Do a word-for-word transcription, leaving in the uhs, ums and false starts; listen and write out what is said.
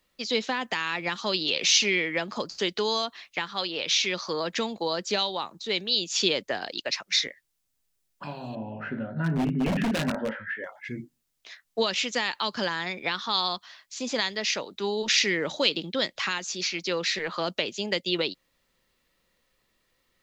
最发达，然后也是人口最多，然后也是和中国交往最密切的一个城市。哦，是的，那您您是在哪座城市呀？是，我是在奥克兰，然后新西兰的首都是惠灵顿，它其实就是和北京的地位